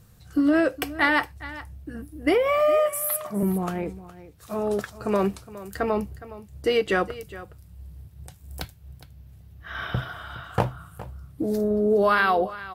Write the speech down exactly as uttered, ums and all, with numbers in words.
Look at this. Oh my. Oh, come on. Come on. Come on. Come on. Do your job. Do your job. Wow. Wow.